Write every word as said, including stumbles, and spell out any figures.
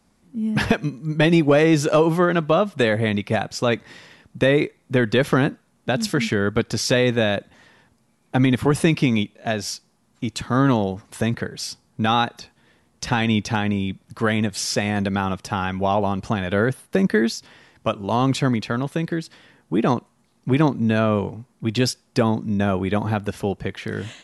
yeah. many ways over and above their handicaps. Like they, they're different, that's mm-hmm. for sure. But to say that, I mean, if we're thinking as eternal thinkers, not tiny, tiny grain of sand amount of time while on planet Earth thinkers, but long-term eternal thinkers, we don't, we don't know. We just don't know. We don't have the full picture.